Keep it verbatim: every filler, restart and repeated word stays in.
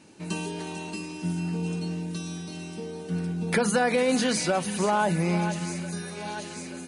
'Cause like angels are flying